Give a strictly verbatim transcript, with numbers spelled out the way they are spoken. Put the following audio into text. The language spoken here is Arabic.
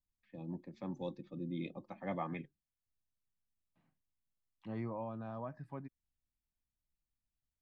يعني ممكن فاهم في وقت الفاضي دي اكتر حاجه بعملها. ايوه اه، انا وقت الفاضي